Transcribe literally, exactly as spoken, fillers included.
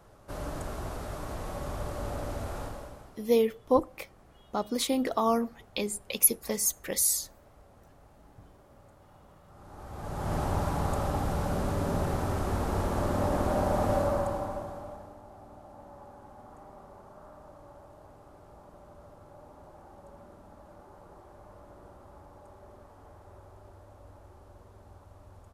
Their book publishing arm is Express Press.